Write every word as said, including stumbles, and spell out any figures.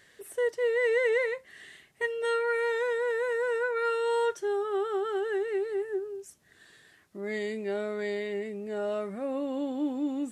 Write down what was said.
city in the rural times. Ring a ring a rosy,